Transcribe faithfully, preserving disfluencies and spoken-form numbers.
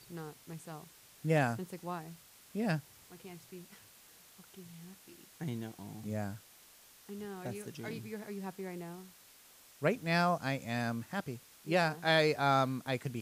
not myself. Yeah. And it's like, why? Yeah. Why can't I just be fucking happy? I know. Yeah. I know. That's are you, the dream. Are you are you happy right now? Right now, I am happy. Yeah, yeah. I um I could be